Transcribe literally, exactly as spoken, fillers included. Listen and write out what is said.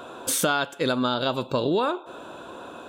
נוסעת אל המערב הפרוע